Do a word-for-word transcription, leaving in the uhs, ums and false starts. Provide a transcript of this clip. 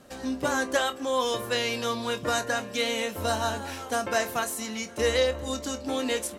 Pas tap mauvais, non moi pas tap gain vague. T'as pas facilité pour tout mon exploit.